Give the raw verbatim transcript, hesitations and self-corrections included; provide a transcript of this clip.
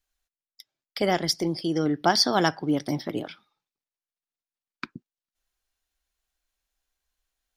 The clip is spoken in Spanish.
Queda restringido el paso a la cubierta inferior.